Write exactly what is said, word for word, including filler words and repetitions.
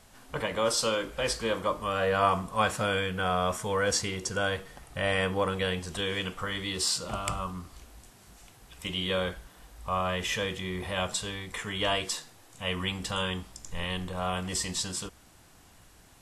Okay guys, so basically I've got my um, iPhone uh, four S here today, and what I'm going to do, in a previous um, video I showed you how to create a ringtone, and uh, in this instance